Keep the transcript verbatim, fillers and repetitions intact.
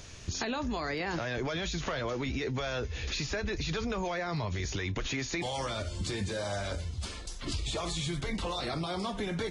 I love Maura, yeah. I know. Well, you know she's very well. We, well, she said that she doesn't know who I am, obviously, but she has seen. Maura did. Uh, she, obviously, she was being polite. I'm not, I'm not being a bitch.